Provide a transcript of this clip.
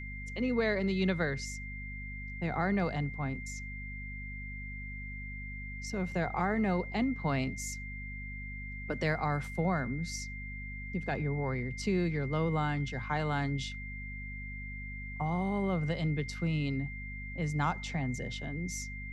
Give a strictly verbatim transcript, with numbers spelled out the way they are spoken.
anywhere in the universe. There are no endpoints. So if there are no endpoints, but there are forms, you've got your warrior two, your low lunge, your high lunge. All of the in-between is not transitions.